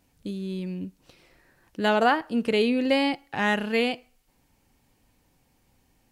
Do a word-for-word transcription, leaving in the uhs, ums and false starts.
Y la verdad, increíble. Re